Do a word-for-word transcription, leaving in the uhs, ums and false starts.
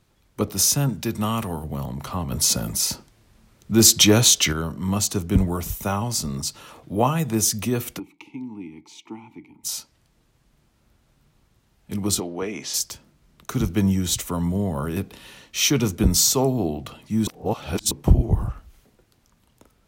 But the scent did not o'erwhelm common sense. This gesture must have been worth thousands. Why this gift of kingly extravagance? It was a waste. Could have been used for more. It should have been sold, used as the poor.